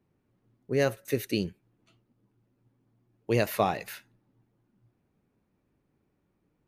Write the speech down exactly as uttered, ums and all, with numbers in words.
We have fifteen. We have five.